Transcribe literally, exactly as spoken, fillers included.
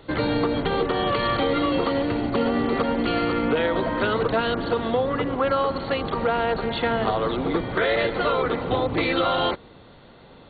There will come a time some morning when all the saints will rise and shine. Hallelujah, praise the Lord, it won't be long.